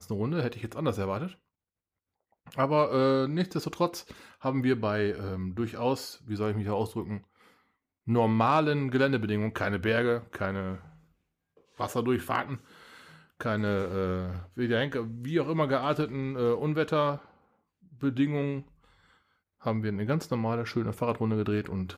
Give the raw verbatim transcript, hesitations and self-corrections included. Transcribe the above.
eine Runde, hätte ich jetzt anders erwartet. Aber äh, nichtsdestotrotz haben wir bei ähm, durchaus, wie soll ich mich da ausdrücken, normalen Geländebedingungen, keine Berge, keine Wasserdurchfahrten, keine äh, wie auch immer gearteten äh, Unwetterbedingungen, haben wir eine ganz normale, schöne Fahrradrunde gedreht und